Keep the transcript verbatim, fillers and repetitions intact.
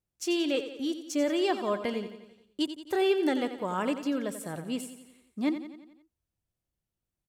കൊച്ചിയിലെ ഈ ചെറിയ ഹോട്ടലിൽ ഇത്രയും നല്ല ക്വാളിറ്റിയുള്ള സർവീസ് ഞാൻ